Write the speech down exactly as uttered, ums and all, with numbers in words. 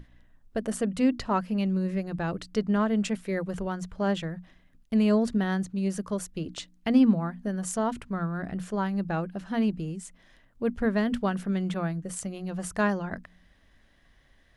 But the subdued talking and moving about did not interfere with one's pleasure in the old man's musical speech any more than the soft murmur and flying about of honeybees would prevent one from enjoying the singing of a skylark.